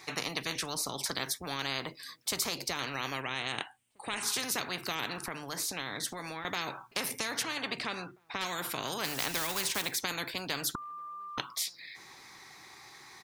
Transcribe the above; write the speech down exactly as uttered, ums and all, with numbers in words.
the individual sultanates wanted to take down Rama Raya. Questions that we've gotten from listeners were more about if they're trying to become powerful and, and they're always trying to expand their kingdoms, what?